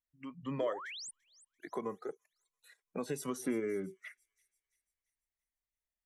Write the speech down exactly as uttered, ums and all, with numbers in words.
do, do norte econômica. Eu não sei se você